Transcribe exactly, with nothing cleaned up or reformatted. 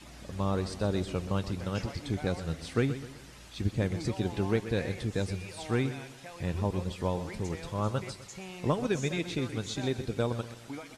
Māori Studies from nineteen ninety to two thousand three. She became Executive Director in two thousand three and holding this role until retirement. Along with her many achievements, she led the development